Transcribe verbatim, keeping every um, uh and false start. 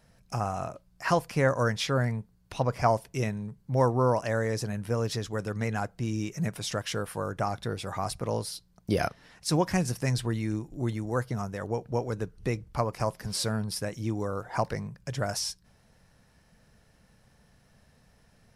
uh, healthcare or ensuring public health in more rural areas and in villages where there may not be an infrastructure for doctors or hospitals. Yeah. So what kinds of things were you were you working on there? What what were the big public health concerns that you were helping address?